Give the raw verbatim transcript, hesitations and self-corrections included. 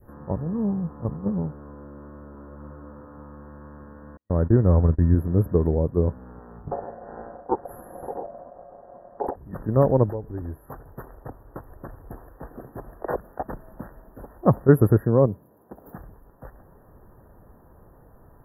I don't know. I don't know. Oh, I do know I'm going to be using this boat a lot, though. You do not want to bump these. Oh, there's the fishing rod.